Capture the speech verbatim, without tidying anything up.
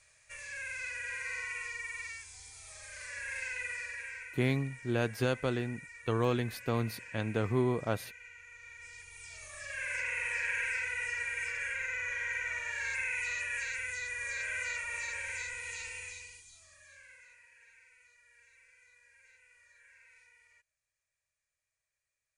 King, Led Zeppelin, The Rolling Stones, and The Who as